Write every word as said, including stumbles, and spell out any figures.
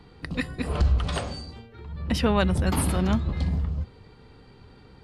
Ich hole mal das letzte, ne?